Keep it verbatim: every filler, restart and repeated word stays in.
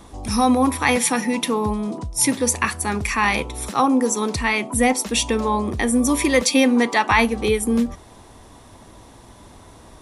hormonfreie Verhütung, Zyklusachtsamkeit, Frauengesundheit, Selbstbestimmung. Es sind so viele Themen mit dabei gewesen.